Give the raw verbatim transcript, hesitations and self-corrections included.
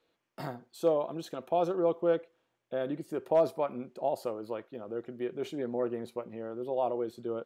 So I'm just going to pause it real quick, and you can see the pause button also is like, you know, there could be there should be a more games button here. There's a lot of ways to do it.